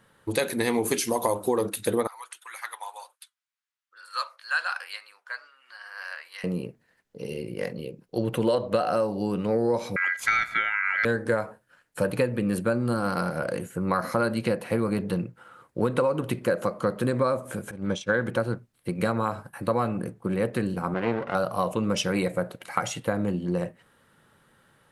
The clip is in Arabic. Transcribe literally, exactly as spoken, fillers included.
متاكد ان هي ما وقفتش معاكوا على الكوره، انتوا تقريبا عملتوا كل حاجه مع بعض. بالظبط. لا لا يعني وكان آه، يعني آه، يعني وبطولات بقى ونروح ونرجع. فدي كانت بالنسبة لنا في المرحلة دي كانت حلوة جدا. وانت برضه بتك... فكرتني بقى في في المشاريع بتاعت الجامعة. احنا طبعا الكليات العملية على طول مشاريع، فانت بتلحقش تعمل